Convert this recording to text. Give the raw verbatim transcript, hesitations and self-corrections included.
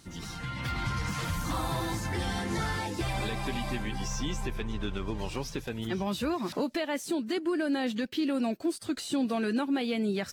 L'actualité vue d'ici, Stéphanie Denevaux. Bonjour Stéphanie. Bonjour. Opération déboulonnage de pylônes en construction dans le Nord Mayenne hier